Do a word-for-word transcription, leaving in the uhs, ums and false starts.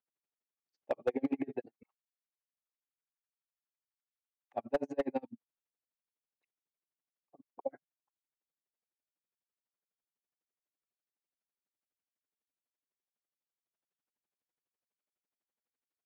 طب ده جميل جدًا. طب ده إزاي ده؟